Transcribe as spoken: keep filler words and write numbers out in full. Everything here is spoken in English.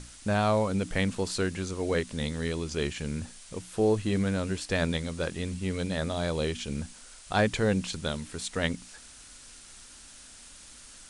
Now, in the painful surges of awakening realization, of full human understanding of that inhuman annihilation, I turned to them for strength.